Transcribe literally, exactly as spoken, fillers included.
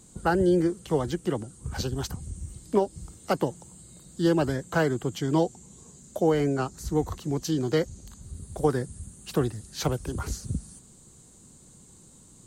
ランニング今日はじゅっキロも走りましたのあと、家まで帰る途中の公園がすごく気持ちいいので、ここで一人で喋っています。